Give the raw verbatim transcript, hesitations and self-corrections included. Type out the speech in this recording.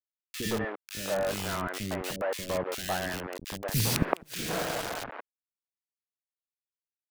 Shouldn't, uh, no, I'm saying the place of all the fire animations.